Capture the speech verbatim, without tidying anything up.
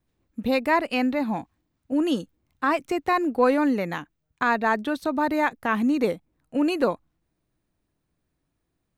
ᱵᱷᱮᱜᱟᱨ ᱮᱱᱨᱮᱦᱚᱸ, ᱩᱱᱤ ᱟᱡ ᱪᱮᱛᱟᱱ ᱜᱚᱭᱚᱱ ᱞᱮᱱᱟ ᱟᱨ ᱨᱟᱡᱽᱡᱚᱥᱚᱵᱷᱟ ᱨᱮᱭᱟᱜ ᱠᱟᱹᱦᱱᱤ ᱨᱮ ᱩᱱᱤ ᱫᱚ